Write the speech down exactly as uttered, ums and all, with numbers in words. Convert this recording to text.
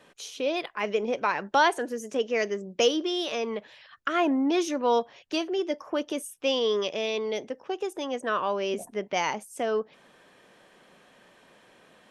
shit. I've been hit by a bus. I'm supposed to take care of this baby and I'm miserable. Give me the quickest thing. And the quickest thing is not always yeah. the best. So